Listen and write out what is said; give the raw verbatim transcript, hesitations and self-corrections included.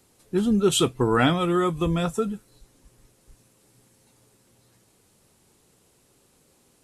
Isn't this a parameter of the method?